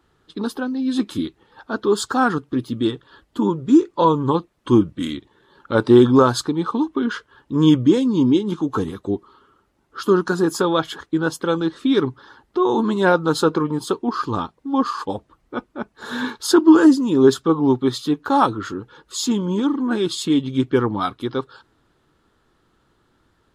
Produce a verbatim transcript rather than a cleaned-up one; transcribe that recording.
иностранные языки, а то скажут при тебе «to be or not to be», а ты глазками хлопаешь ни бе, ни ме, ни кукареку. Что же касается ваших иностранных фирм, то у меня одна сотрудница ушла в шоп. Соблазнилась по глупости. Как же, всемирная сеть гипермаркетов.